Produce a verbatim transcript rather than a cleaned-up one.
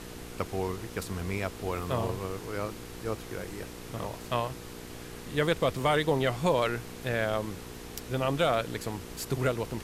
titta på vilka som är med på den. Ja. Och, och jag, jag tycker det är jättebra. Ja. Ja. Jag vet bara att varje gång jag hör eh, den andra liksom, stora låten